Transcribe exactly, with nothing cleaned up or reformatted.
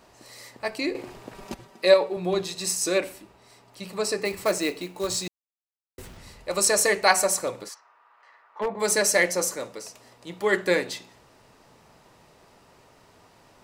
Aqui é o mode de surf. O que, que você tem que fazer aqui consiste é você acertar essas rampas. Como que você acerta essas rampas? Importante.